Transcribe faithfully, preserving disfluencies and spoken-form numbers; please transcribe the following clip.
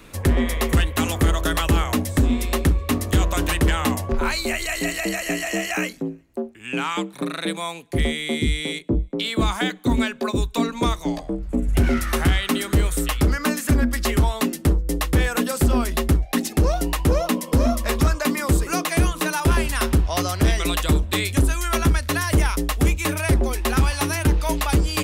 Cuenta lo pero que me ha dado. Yo estoy tripeado. Ay, ay, ay, ay, ay, ay, ay, ay, ay. Lacrimonkey. Y bajé con el productor mago. Hey, New Music. A mí me dicen el pichibón, pero yo soy pichibón, uh, uh, uh, el duende Music. Bloque once la vaina. O'Donnell. Yo soy Vive la Metralla. Wiki Record, la verdadera compañía.